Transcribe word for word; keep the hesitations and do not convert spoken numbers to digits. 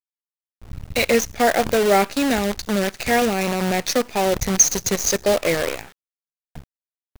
It is part of the Rocky Mount, North Carolina Metropolitan Statistical Area.